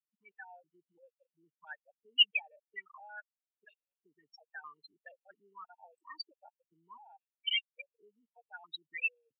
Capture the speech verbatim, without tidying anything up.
technology to work on this project. So you get it. There are differences in technology, but what you want to always ask yourself as a mom is, is this technology bringing